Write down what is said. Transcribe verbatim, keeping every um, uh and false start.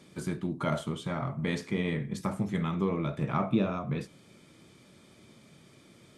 desde tu caso? O sea, ¿ves que está funcionando la terapia? ¿Ves?